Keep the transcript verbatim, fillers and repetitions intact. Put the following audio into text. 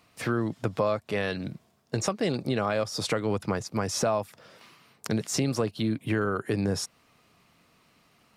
through the book, and and something, you know, I also struggle with my, myself, and it seems like you, you're in this